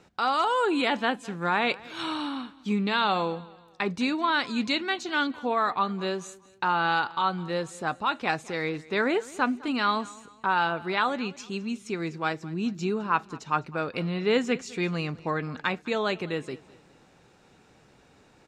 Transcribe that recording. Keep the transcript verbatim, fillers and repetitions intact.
Oh, yeah, that's right. You know, I do want, you did mention Encore on this, uh, on this uh, podcast series. There is something else, uh, reality T V series wise, we do have to talk about, and it is extremely important. I feel like it is a